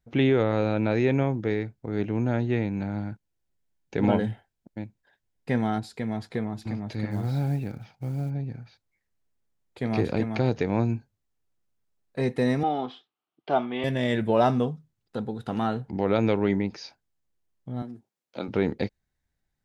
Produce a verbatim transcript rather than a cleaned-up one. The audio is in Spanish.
Cumplido, a nadie nos ve, hoy luna llena. Temón. Vale. Amén. ¿Qué más? ¿Qué más? ¿Qué más? ¿Qué No más? ¿Qué te más? vayas, vayas. ¿Qué Que más? ¿Qué hay más? cada temón. Eh, tenemos también el Volando. Tampoco está mal. Volando remix. Volando. El remix.